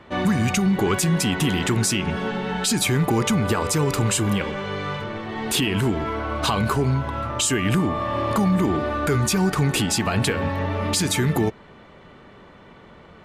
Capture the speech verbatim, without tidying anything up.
位于中国经济地理中心，是全国重要交通枢纽。铁路、航空、水路、公路等交通体系完整，是全国